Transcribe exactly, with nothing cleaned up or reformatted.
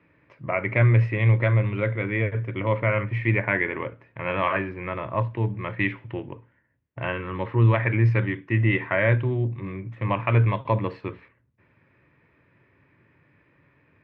بعد كم السنين وكم المذاكرة ديت اللي هو فعلا مفيش في ايدي حاجة دلوقتي. انا لو عايز ان انا اخطب مفيش خطوبة. يعني المفروض واحد لسه بيبتدي حياته م، في مرحلة ما قبل الصفر.